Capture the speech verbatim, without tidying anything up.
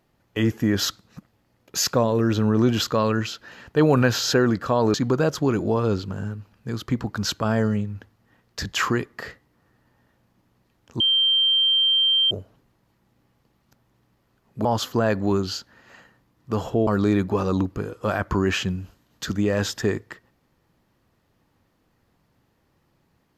atheist scholars and religious scholars, they won't necessarily call it, but that's what it was, man. It was people conspiring to trick false flag was the whole Our Lady of Guadalupe apparition to the Aztec